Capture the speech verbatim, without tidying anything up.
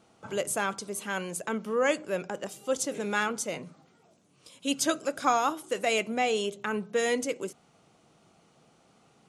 tablets out of his hands and broke them at the foot of the mountain. He took the calf that they had made and burned it with